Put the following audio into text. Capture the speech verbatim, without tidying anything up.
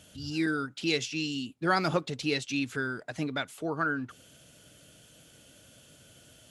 year T S G, they're on the hook to T S G for, I think, about four hundred